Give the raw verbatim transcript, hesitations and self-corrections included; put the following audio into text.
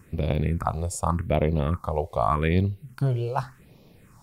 niin tänne Sandbergin Naakkalukaaliin. Kyllä.